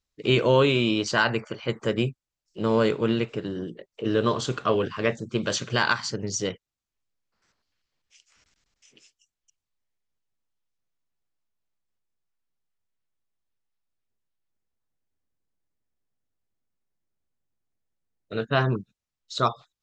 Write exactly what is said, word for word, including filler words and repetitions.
ال إيه آي يساعدك في الحتة دي، ان هو يقول لك ال- اللي ناقصك او الحاجات اللي تبقى شكلها احسن ازاي. انا فاهم. صح.